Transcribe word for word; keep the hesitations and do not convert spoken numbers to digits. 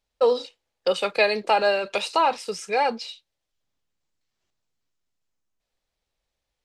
Eles, eles só querem estar a pastar, sossegados.